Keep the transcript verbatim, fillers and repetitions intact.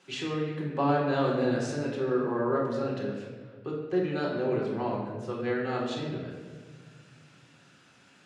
Sure, you can buy now and then a senator or a representative, but they do not know it is wrong, and so they are not ashamed of it.